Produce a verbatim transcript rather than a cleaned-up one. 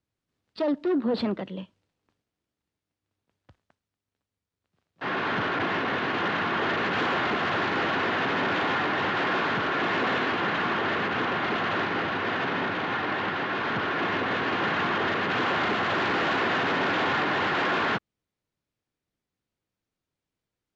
चल तू भोजन कर ले।